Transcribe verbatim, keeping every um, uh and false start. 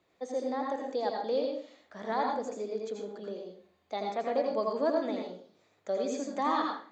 असेल ना तर ते आपले घरात बसलेले चिमुकले त्यांच्याकडे बघवत नाही, तरी सुद्धा